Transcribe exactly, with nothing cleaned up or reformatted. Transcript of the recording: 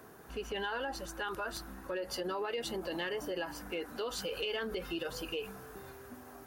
Aficionado a las estampas, coleccionó varios centenares de las que doce eran de Hiroshige.